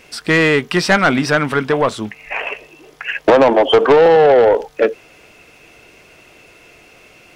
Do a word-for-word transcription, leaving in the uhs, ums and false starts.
¿Qué, qué se analiza en Frente Guazú? Bueno, nosotros... Eh,